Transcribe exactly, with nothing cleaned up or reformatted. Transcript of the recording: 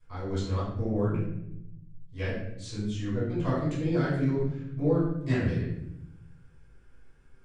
I was not bored. Yet, since you have been talking to me, I feel more animated.